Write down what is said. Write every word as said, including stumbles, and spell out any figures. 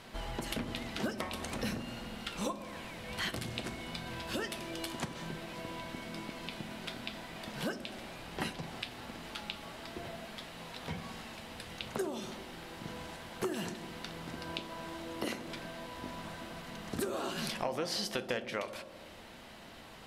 Oh, this is the dead drop.